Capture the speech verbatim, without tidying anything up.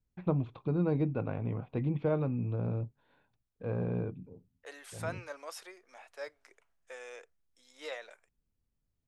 احنا مفتقدينها جدا، يعني محتاجين فعلا. آه، آه، يعني الفن المصري محتاج آه، يعلى.